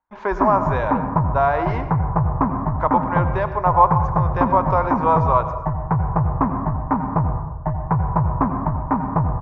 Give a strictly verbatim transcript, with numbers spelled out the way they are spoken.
fez um a zero. Daí, acabou o primeiro tempo, na volta do segundo tempo atualizou as odds.